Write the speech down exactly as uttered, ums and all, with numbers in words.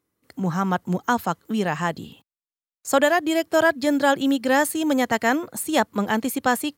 Muhammad Mu'afak Wirahadi. Saudara Direktorat Jenderal Imigrasi menyatakan siap mengantisipasi